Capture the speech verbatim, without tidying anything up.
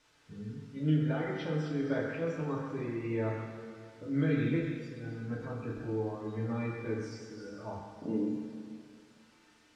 I nuläget känns det ju verkligen som att det är möjligt med tanke på Uniteds ja, mm.